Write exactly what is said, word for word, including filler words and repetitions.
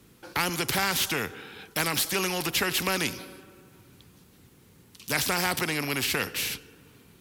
I'm the pastor and I'm stealing all the church money. That's not happening in Winners Church.